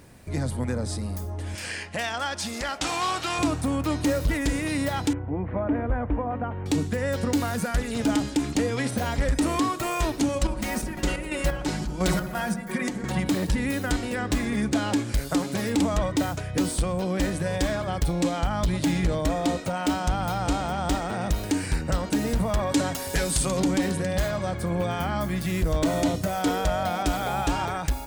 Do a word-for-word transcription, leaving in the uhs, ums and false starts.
E responder assim: ela tinha tudo, tudo que eu queria. Por fora ela é foda, por dentro mais ainda. Eu estraguei tudo, como que se via. Coisa mais incrível que perdi na minha vida. Não tem volta, eu sou ex dela, atual idiota. Não tem volta, eu sou ex dela, atual idiota.